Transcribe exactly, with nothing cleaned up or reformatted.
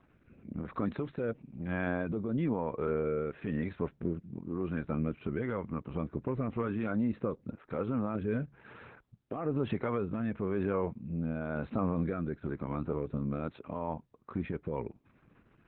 w końcówce dogoniło Phoenix, bo różnie ten mecz przebiegał. Na początku Portland prowadzi, a nieistotne. W każdym razie bardzo ciekawe zdanie powiedział Stan Van Gundy, który komentował ten mecz o Chrisie Paulu.